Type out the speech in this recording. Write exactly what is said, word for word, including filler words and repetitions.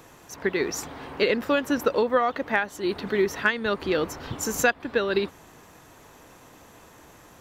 produce. It influences the overall capacity to produce high milk yields, susceptibility